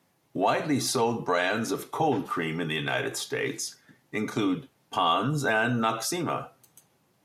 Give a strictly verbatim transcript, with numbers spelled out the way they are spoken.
Widely sold brands of cold cream in the United States include Pond's and Noxzema.